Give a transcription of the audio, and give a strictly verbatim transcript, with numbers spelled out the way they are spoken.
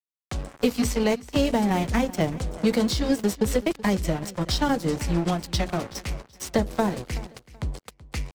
If you select Pay by Line item, you can choose the specific items or charges you want to check out. Step five.